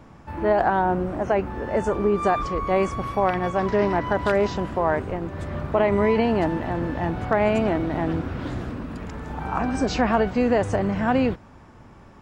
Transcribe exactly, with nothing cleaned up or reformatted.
The, um, as, I, as it leads up to it, days before, and as I'm doing my preparation for it, and what I'm reading and, and, and praying, and, and I wasn't sure how to do this, and how do you